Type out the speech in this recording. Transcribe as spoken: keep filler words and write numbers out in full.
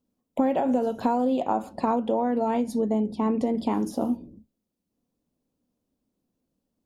Part of the locality of Cawdor lies within Camden Council.